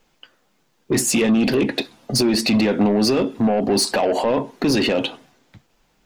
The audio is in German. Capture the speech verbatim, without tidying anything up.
Ist sie erniedrigt, so ist die Diagnose Morbus Gaucher gesichert.